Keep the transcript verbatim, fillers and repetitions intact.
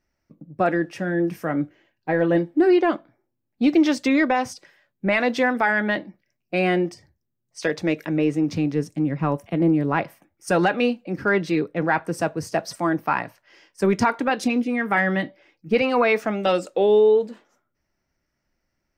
butter churned from Ireland. No, you don't. You can just do your best, manage your environment, and start to make amazing changes in your health and in your life. So let me encourage you and wrap this up with steps four and five. So we talked about changing your environment, getting away from those old